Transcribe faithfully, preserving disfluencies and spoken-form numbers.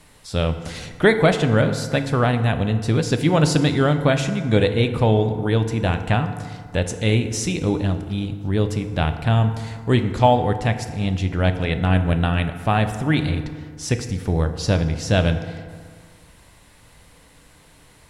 So, great question, Rose. Thanks for writing that one into us. If you want to submit your own question, you can go to a cole realty dot com. That's A C O L E realty dot com. Or you can call or text Angie directly at nine one nine, five three eight, six four seven seven.